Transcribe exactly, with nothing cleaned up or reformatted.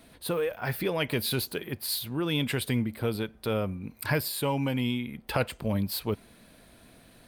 So I feel like it's just, it's really interesting because it um, has so many touch points with